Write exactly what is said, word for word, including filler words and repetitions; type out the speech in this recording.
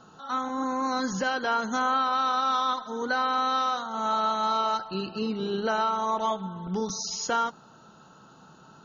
أنزل هؤلاء إلا رب السماوات